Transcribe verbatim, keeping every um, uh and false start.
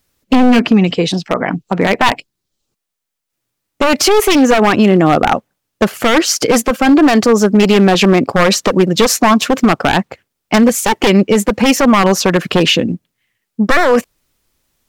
in your communications program. I'll be right back. There are two things I want you to know about. The first is the Fundamentals of Media Measurement course that we just launched with Muckrack, and the second is the P E S O Model certification. Both